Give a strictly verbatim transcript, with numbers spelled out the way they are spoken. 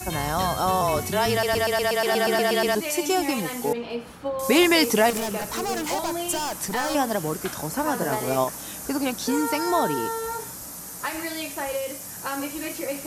어, 드라이라이라이라이라이라이라이라 특이하게 묶고 매일매일 드라이를 파마를 해봤자 드라이 하느라 머리띠 더 상하더라고요. 그래서 그냥 긴 생머리.